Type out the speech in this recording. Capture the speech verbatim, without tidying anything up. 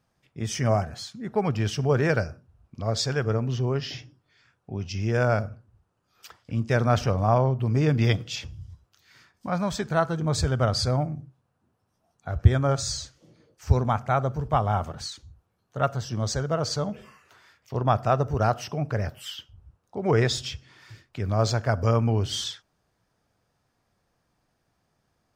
e senhoras. E como disse o Moreira, nós celebramos hoje o Dia Internacional do Meio Ambiente. Mas não se trata de uma celebração apenas formatada por palavras. Trata-se de uma celebração formatada por atos concretos, como este que nós acabamos